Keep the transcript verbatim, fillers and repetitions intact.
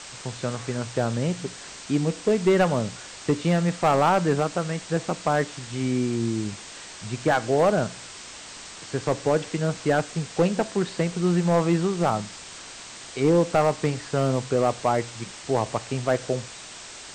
funciona o financiamento. E muito doideira, mano. Você tinha me falado exatamente dessa parte de, de que agora você só pode financiar cinquenta por cento dos imóveis usados. Eu tava pensando pela parte de, porra, pra quem vai comprar,